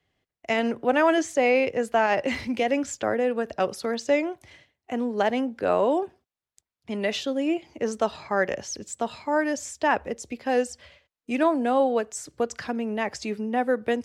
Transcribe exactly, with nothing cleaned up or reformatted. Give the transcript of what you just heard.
And what I want to say is that getting started with outsourcing and letting go initially is the hardest. It's the hardest step. It's because you don't know what's what's coming next. You've never been